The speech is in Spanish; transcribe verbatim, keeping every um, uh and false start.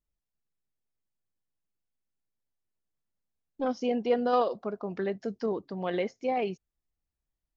No, sí entiendo por completo tu tu molestia y